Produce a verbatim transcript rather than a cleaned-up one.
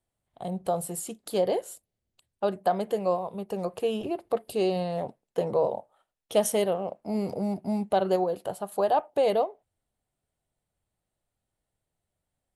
Entonces, si quieres, ahorita me tengo, me tengo que ir porque tengo que hacer un, un un par de vueltas afuera, pero